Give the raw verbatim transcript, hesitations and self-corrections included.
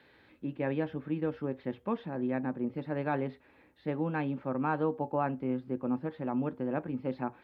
y que había sufrido su exesposa, Diana, princesa de Gales, según ha informado poco antes de conocerse la muerte de la princesa